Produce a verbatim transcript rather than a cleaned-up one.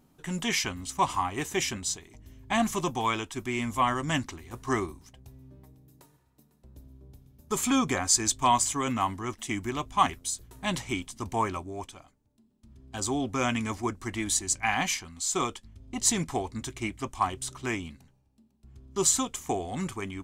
conditions for high efficiency and for the boiler to be environmentally approved. The flue gases pass through a number of tubular pipes and heat the boiler water. As all burning of wood produces ash and soot, it's important to keep the pipes clean. The soot formed when you